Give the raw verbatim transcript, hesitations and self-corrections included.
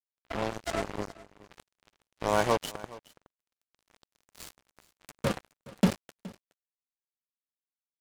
Well, I hope so. I hope so.